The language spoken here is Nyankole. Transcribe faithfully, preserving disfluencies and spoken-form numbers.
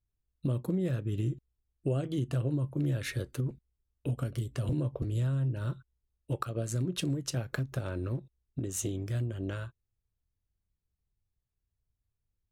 Makumi abiri wagiitaho makumi ashatu okagiitaho makumi ana okabazamu kimwe kya kataano nizingana na